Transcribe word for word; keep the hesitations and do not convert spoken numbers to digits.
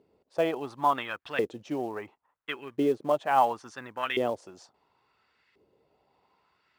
Say it was money or plate or jewelry, it would be as much ours as anybody else's.